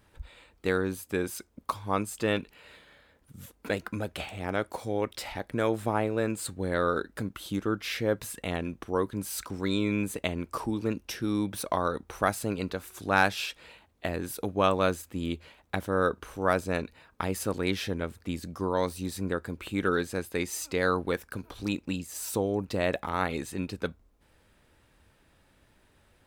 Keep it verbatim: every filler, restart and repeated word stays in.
There is this constant, like, mechanical techno violence where computer chips and broken screens and coolant tubes are pressing into flesh, as well as the ever-present isolation of these girls using their computers as they stare with completely soul-dead eyes into the